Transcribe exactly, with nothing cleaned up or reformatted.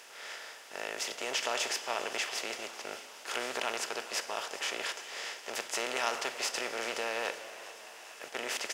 Äh, unsere Dienstleistungspartner, beispielsweise mit dem Krüger, habe ich jetzt gerade etwas gemacht, eine Geschichte. Dann erzähle ich halt etwas darüber, wie der Belüftungs